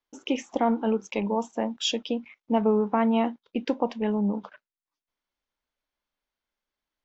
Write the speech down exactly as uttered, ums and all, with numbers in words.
Z wszystkich stron ludzkie głosy, krzyki, nawoływanie i tupot wielu nóg.